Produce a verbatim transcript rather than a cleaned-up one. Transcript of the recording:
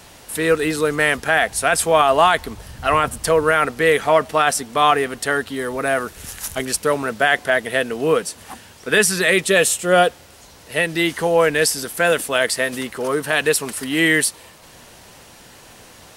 field, easily man-packed. So that's why I like them. I don't have to tote around a big hard plastic body of a turkey or whatever. I can just throw them in a backpack and head in the woods. But this is an H S Strut hen decoy, and this is a Featherflex hen decoy. We've had this one for years.